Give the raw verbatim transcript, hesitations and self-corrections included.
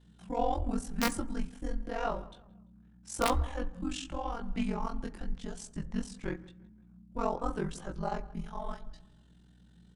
throng was visibly thinned out. Some had pushed on beyond the congested district, while others had lagged behind.